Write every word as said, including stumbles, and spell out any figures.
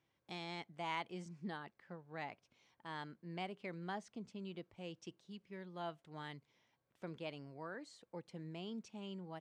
And that is not correct. Um, Medicare must continue to pay to keep your loved one from getting worse or to maintain what